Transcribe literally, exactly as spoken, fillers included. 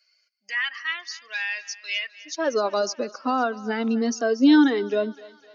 در هر صورت باید پیش از آغاز به کار زمینه‌سازی آن انجام شود.